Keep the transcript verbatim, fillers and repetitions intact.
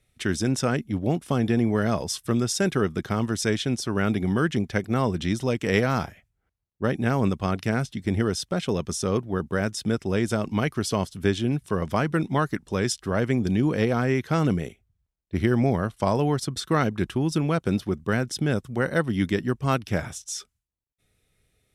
Features insight you won't find anywhere else from the center of the conversation surrounding emerging technologies like A I. Right now on the podcast, you can hear a special episode where Brad Smith lays out Microsoft's vision for a vibrant marketplace driving the new A I economy. To hear more, follow or subscribe to Tools and Weapons with Brad Smith wherever you get your podcasts.